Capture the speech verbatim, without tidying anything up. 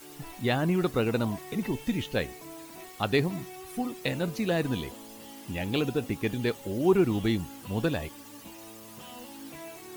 യാനിയുടെ പ്രകടനം എനിക്ക് ഒത്തിരി ഇഷ്ടായി. അദ്ദേഹം ഫുൾ എനർജിയിലായിരുന്നില്ലേ. ഞങ്ങളെടുത്ത ടിക്കറ്റിന്റെ ഓരോ രൂപയും മുതലായി.